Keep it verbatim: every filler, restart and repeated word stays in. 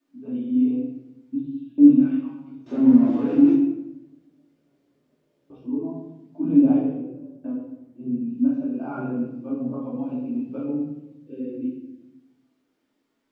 زي اللعيبه ممكن تسمي مع بعض ان برشلونه كل اللعيبه المثل الاعلى بالنسبه لهم، رقم واحد بالنسبه لهم آه،